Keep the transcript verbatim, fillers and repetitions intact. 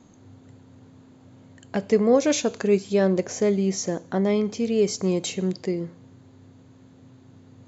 а ты можешь открыть яндекс алиса она интереснее чем ты